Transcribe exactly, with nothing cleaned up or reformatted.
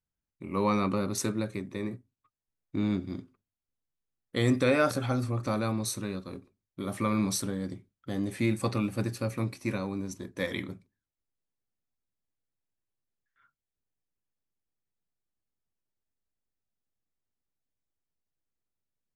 اللي هو انا ب- بسيب لك الدنيا. امم. إيه انت ايه اخر حاجه اتفرجت عليها مصريه طيب؟ الافلام المصريه دي، لان في الفتره اللي فاتت فيها افلام كتيره قوي نزلت تقريبا.